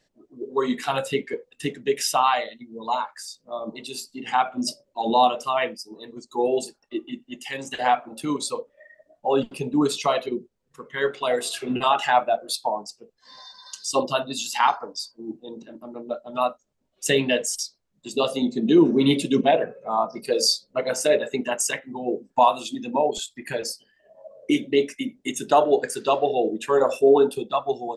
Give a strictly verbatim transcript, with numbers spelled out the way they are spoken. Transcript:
where you kind of take a, take a big sigh and you relax. Um, it just, it happens a lot of times. And, and with goals, it, it, it tends to happen too. So all you can do is try to prepare players to not have that response. But sometimes it just happens. And, and I'm, not, I'm not saying that's, there's nothing you can do. We need to do better uh, because, like I said, I think that second goal bothers me the most because it makes it, it's a double. It's a double hole. We turn a hole into a double hole